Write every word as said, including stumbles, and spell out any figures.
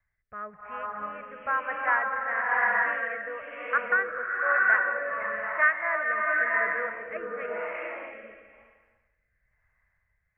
ꯄꯥꯎꯆꯦꯒꯤ ꯅꯨꯄꯥ ꯃꯆꯥꯗꯨꯅ ꯆꯦ ꯑꯗꯨ ꯑꯍꯥꯟꯕ ꯐ꯭ꯂꯣꯔꯗ ꯆꯥꯅ ꯂꯪꯁꯤꯟꯕꯗꯨ ꯑꯩꯅ